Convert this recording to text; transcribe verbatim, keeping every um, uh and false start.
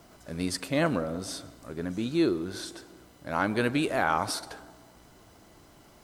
And these cameras are going to be used, and I'm going to be asked